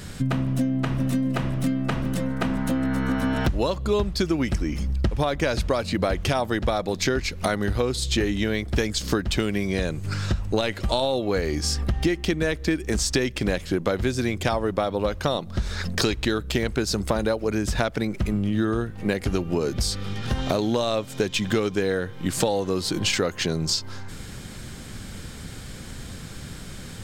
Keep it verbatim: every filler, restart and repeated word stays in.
Welcome to The Weekly, a podcast brought to you by Calvary Bible Church. I'm your host, Jay Ewing. Thanks for tuning in. Like always, get connected and stay connected by visiting calvary bible dot com. Click your campus and find out what is happening in your neck of the woods. I love that you go there, you follow those instructions.